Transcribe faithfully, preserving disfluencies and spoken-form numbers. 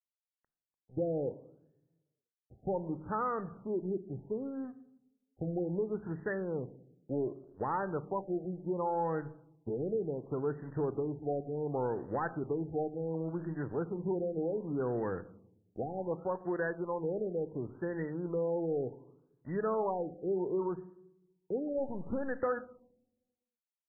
that from the time shit hit the scene, from when niggas were saying, well, why in the fuck would we get on the internet to listen to a baseball game or watch a baseball game when we can just listen to it on the radio, or why the fuck would I get on the internet to send an email, or, you know, like, it, it was, anywhere from ten to thirty,